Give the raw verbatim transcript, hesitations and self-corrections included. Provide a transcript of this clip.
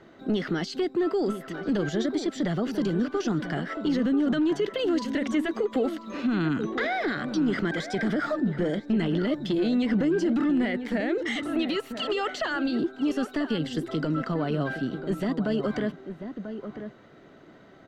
Niech ma świetny gust. Dobrze, żeby się przydawał w codziennych porządkach. I żeby miał do mnie cierpliwość w trakcie zakupów. Hmm. A, i niech ma też ciekawe hobby. Najlepiej niech będzie brunetem z niebieskimi oczami. Nie zostawiaj wszystkiego Mikołajowi. Zadbaj o traf... Zadbaj o traf...